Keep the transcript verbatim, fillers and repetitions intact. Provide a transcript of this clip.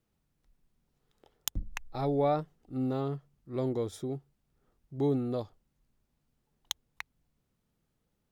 Awa na longgosu gbunno.